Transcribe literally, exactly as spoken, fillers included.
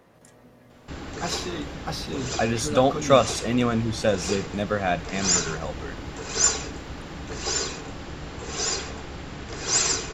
I see, I see. I just don't trust anyone who says they've never had Hamburger Helper.